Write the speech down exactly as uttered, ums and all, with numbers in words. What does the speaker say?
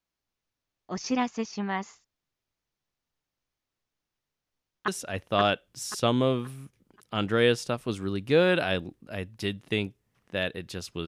お知らせします。This, I thought some of Andrea's stuff was really good. I I did think that it just was